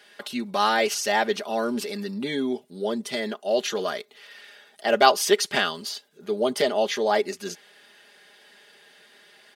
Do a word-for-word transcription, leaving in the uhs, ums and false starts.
Brought to you by Savage Arms and the new one ten Ultralight. At about six pounds, the one ten Ultralight is designed